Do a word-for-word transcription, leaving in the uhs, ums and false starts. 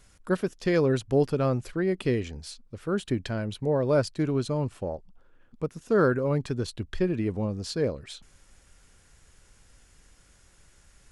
Griffith Taylor's bolted on three occasions, the first two times more or less due to his own fault, but the third owing to the stupidity of one of the sailors.